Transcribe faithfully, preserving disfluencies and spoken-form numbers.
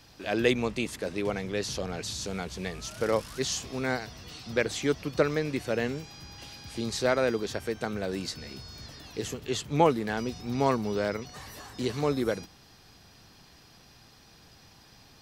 El leitmotiv que es diu en anglès són els, són els nens, però és una versió totalment diferent fins ara del que s'ha fet amb la Disney. És, és molt dinàmic, molt modern i és molt divertit.